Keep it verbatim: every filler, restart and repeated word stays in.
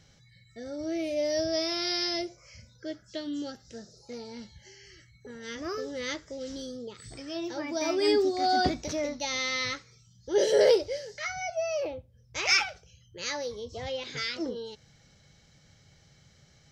Ketemu selesai. Aku ngaku ninya. Awi wot kerja. Awi. Awi ni joya hani.